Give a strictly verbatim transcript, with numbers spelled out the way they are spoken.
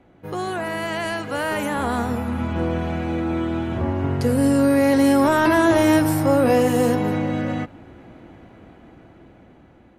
Forever young. Do you really wanna live forever?